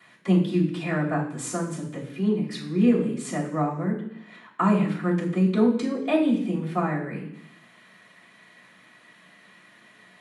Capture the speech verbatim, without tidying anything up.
"Think you'd care about the Sons of the Phoenix, really," said Robert. "I have heard that they don't do anything fiery."